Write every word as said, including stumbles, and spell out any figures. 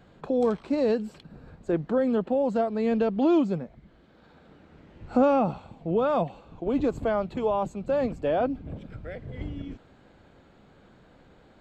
poor kids, they bring their poles out and they end up losing it. Oh, well, we just found two awesome things, Dad. That's crazy.